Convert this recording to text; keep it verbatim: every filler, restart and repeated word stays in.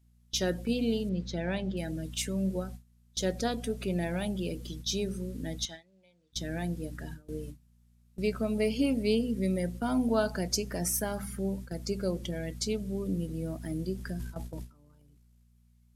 cha pili ni cha rangi ya machungwa, cha tatu kina rangi ya kijivu na cha nne ni cha rangi ya kahawia. Vikombe hivi vimepangwa katika safu katika utaratibu nilioandika hapo awali.